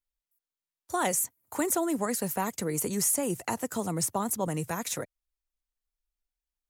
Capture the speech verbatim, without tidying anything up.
Plus, Quince only works with factories that use safe, ethical, and responsible manufacturing.